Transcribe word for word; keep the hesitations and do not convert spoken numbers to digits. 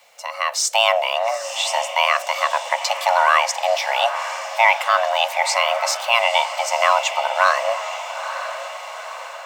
To have standing, which says they have to have a particularized injury. Very commonly, if you're saying this candidate is ineligible to run,